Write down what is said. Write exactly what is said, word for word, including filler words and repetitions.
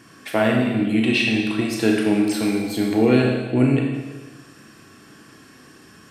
Qualm im jüdischen Priestertum zum Symbol un